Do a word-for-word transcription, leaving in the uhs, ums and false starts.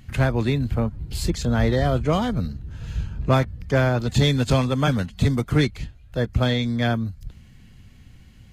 travelled in for six and eight hours driving. Like uh, the team that's on at the moment, Timber Creek, they're playing... Um,